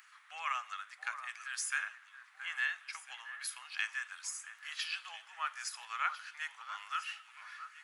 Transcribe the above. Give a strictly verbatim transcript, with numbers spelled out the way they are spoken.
Bu oranlara dikkat edilirse yine çok olumlu bir sonuç elde ederiz. Geçici dolgu maddesi olarak ne kullanılır?